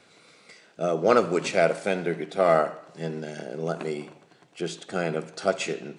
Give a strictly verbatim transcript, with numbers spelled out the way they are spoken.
uh, one of which had a Fender guitar, and, uh, and let me just kind of touch it and